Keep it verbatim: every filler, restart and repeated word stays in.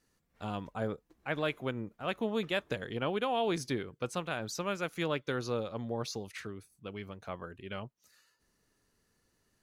Um, I I like when I like when we get there. You know, we don't always do, but sometimes sometimes I feel like there's a, a morsel of truth that we've uncovered. You know.